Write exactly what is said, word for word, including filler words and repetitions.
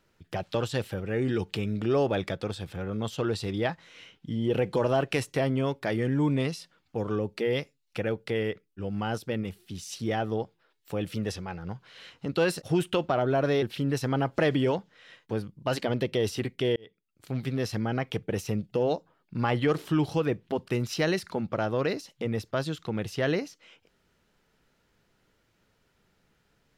catorce de febrero y lo que engloba el catorce de febrero, no solo ese día. Y recordar que este año cayó en lunes, por lo que creo que lo más beneficiado fue el fin de semana, ¿no? Entonces, justo para hablar del fin de semana previo, pues básicamente hay que decir que fue un fin de semana que presentó mayor flujo de potenciales compradores en espacios comerciales